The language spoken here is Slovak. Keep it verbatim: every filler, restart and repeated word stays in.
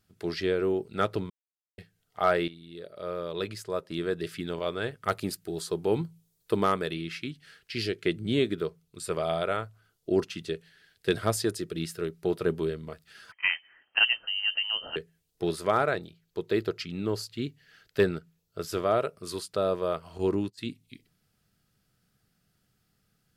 požiaru, na tom aj legislatíve definované, akým spôsobom to máme riešiť. Čiže keď niekto zvára, určite ten hasiaci prístroj potrebujem mať. Po zváraní, po tejto činnosti, ten zvar zostáva horúci